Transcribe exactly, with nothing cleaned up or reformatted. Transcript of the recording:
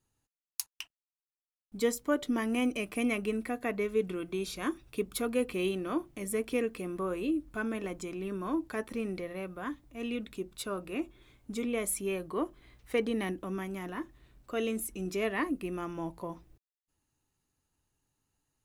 Josport mang'eny e Kenya gin kaka David Rudisha, Kipchoge Keino, Ezekiel Kemboi, Pamela Jelimo, Catherine Ndereba, Eliud Kipchoge, Julius Yego, Ferdinand Omanyala, Collins Injera gi mamoko.